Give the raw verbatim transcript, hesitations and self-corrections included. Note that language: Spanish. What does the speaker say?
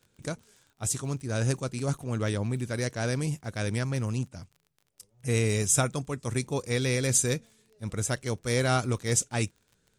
así como entidades educativas como el Bayamón Military Academy, Academia Menonita, eh, Sarton Puerto Rico L L C, empresa que opera lo que es I